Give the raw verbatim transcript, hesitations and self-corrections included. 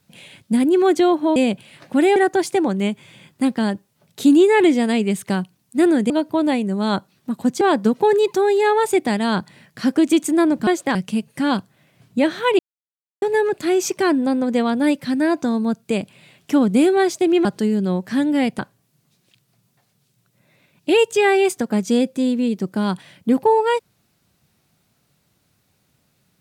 何も情報で、これらとしてもね、なんか気になるじゃないですか。なので、が来ないのは、まあ、こちらはどこに問い合わせたら確実なのかした結果、やはりベトナム大使館なのではないかなと思って、今日電話してみまというのを考えた。エイチアイエス とか ジェイティービー とか旅行会